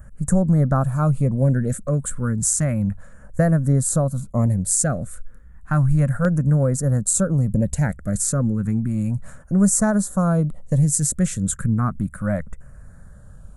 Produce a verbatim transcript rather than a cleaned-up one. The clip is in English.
He told me about how he had wondered if Oakes were insane, then of the assault on himself, how he had heard the noise and had certainly been attacked by some living being, and was satisfied that his suspicions could not be correct.